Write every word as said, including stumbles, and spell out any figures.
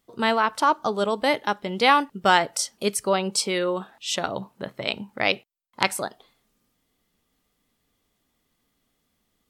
my laptop a little bit up and down, but it's going to show the thing, right? Excellent.